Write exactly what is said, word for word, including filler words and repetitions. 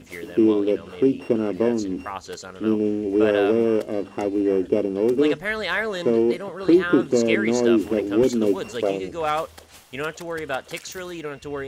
Here, then, well, you know, maybe in our bones, process, I don't know. Meaning we are but, um, aware of how we are getting older. Like, apparently Ireland, so they don't really have scary stuff when it comes to the woods. Like, you can go out, you don't have to worry about ticks, really, you don't have to worry